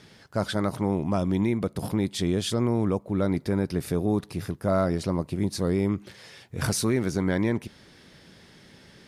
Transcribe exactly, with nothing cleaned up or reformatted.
כך שאנחנו מאמינים בתוכנית שיש לנו, לא כולה ניתנת לפירוט, כי חלקה יש לה מרכיבים צבאיים חסויים, וזה מעניין כי...